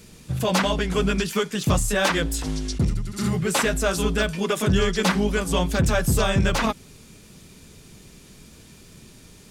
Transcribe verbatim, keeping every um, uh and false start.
Vom Mobbinggründe nicht wirklich was hergibt. Du bist jetzt also der Bruder von Jürgen Hurensohn, verteilst du eine Packung